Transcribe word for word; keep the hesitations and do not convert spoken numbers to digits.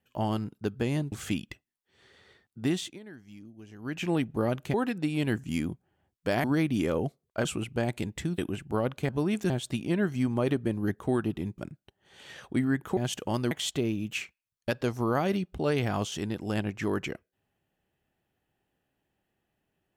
on the band feet. This interview was originally broadcast. Recorded the interview back radio. This was back in two. It was broadcast. I believe that the interview might have been recorded in. We recorded on the stage at the Variety Playhouse in Atlanta, Georgia.